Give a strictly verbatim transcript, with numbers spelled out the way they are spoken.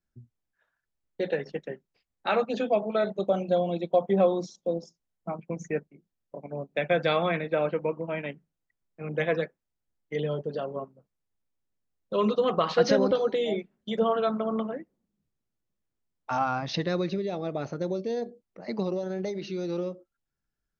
সেটাই সেটাই। আরো কিছু পপুলার দোকান যেমন ওই যে কফি হাউস টাউস নাম শুনছি আর কি, কখনো দেখা যাওয়া হয় নাই, যাওয়া সৌভাগ্য হয় নাই। এখন দেখা যাক, গেলে হয়তো যাবো আমরা। তো বন্ধু তোমার বাসাতে আচ্ছা বন্ধু, মোটামুটি কি ধরনের রান্না বান্না হয়? আহ সেটা বলছি যে আমার বাসাতে বলতে প্রায় ঘরোয়া রান্নাটাই বেশি হয় ধরো।